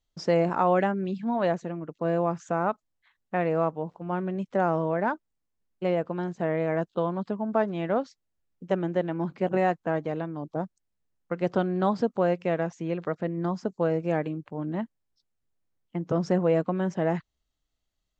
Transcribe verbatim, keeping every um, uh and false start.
Entonces, ahora mismo voy a hacer un grupo de WhatsApp, le agrego a vos como administradora, le voy a comenzar a agregar a todos nuestros compañeros y también tenemos que redactar ya la nota, porque esto no se puede quedar así, el profe no se puede quedar impune. Entonces voy a comenzar a